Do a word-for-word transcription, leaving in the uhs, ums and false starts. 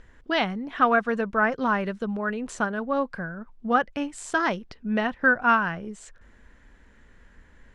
When, however, the bright light of the morning sun awoke her, what a sight met her eyes!